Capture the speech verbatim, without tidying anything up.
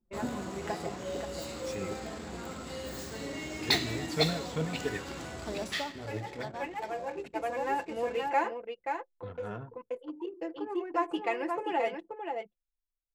Era muy casera, muy casera. Sí. Qué, suena, suena interesante. La verdad es muy rica, muy rica. Ajá. Es, es, es muy básica, no es como la del